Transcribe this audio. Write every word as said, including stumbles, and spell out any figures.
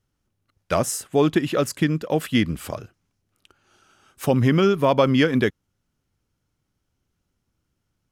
Das wollte ich als Kind auf jeden Fall. Vom Himmel war bei mir in der